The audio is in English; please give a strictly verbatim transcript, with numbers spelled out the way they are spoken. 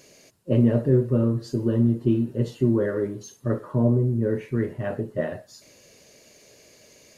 and other low salinity estuaries are common nursery habitats.